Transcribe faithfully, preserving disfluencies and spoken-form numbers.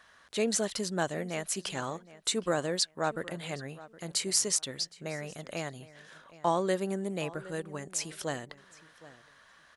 James left his mother, Nancy Kell, two brothers, Robert and Henry, and two sisters, Mary and Annie, all living in the neighborhood whence he fled.